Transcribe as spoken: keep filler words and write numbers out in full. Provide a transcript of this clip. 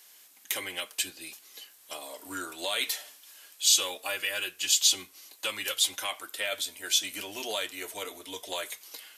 coming up to the uh, rear light. So I've added just some, dummied up some copper tabs in here so you get a little idea of what it would look like